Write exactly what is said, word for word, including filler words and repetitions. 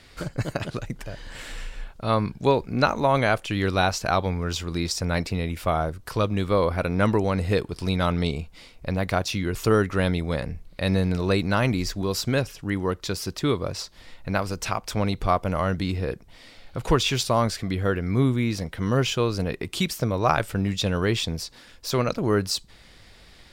I like that. Um, well, not long after your last album was released in nineteen eighty-five, Club Nouveau had a number one hit with Lean On Me, and that got you your third Grammy win. And in the late nineties, Will Smith reworked Just the Two of Us, and that was a top twenty pop and R and B hit. Of course, your songs can be heard in movies and commercials, and it, it keeps them alive for new generations. So in other words,